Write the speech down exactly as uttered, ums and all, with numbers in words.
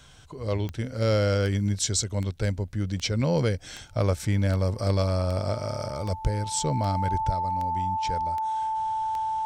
eh, inizio secondo tempo più diciannove, alla fine l'ha, l'ha, l'ha perso, ma meritavano vincerla.